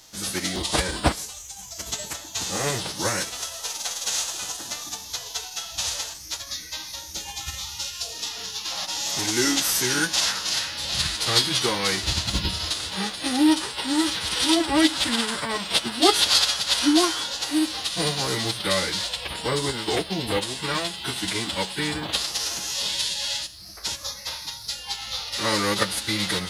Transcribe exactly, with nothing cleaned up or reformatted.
the video ends. Alright. Hello, sir. Time to die. Oh, oh, oh my god, um, what? What? Oh, I almost died. By the way, there's also levels now, because the game updated. I don't know, I got the speedy gun